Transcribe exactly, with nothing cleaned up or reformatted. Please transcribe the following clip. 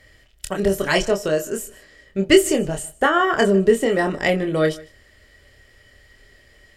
Und das reicht auch so. Es ist ein bisschen was da, also ein bisschen, wir haben eine Leucht